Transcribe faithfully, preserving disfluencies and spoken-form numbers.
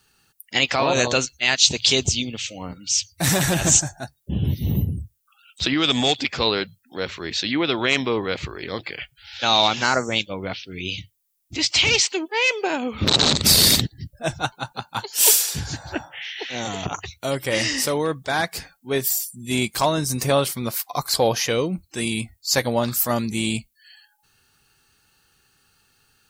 Any color oh. that doesn't match the kids' uniforms. So you were the multicolored referee. So you were the rainbow referee. Okay. No, I'm not a rainbow referee. Just taste the rainbow. uh, okay, so we're back with the Collins and Tales from the Foxhole Show, the second one from the